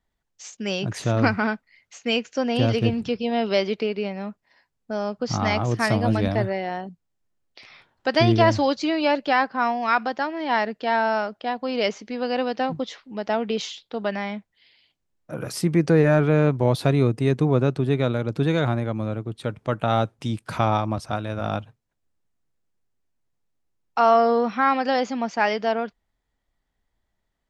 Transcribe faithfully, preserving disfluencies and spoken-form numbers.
Snacks. अच्छा। Snacks तो नहीं, क्या लेकिन फिर? क्योंकि मैं वेजिटेरियन हूँ तो कुछ हाँ स्नैक्स वो तो खाने का समझ मन गया कर मैं। रहा है यार। पता नहीं ठीक क्या है। सोच रही हूँ यार, क्या खाऊं, आप बताओ ना यार, क्या क्या कोई रेसिपी वगैरह बताओ, कुछ बताओ, डिश तो बनाए। रेसिपी तो यार बहुत सारी होती है। तू बता, तुझे क्या लग रहा है? तुझे क्या खाने का मन हो रहा है? कुछ चटपटा, तीखा, मसालेदार? आ, हाँ मतलब ऐसे मसालेदार और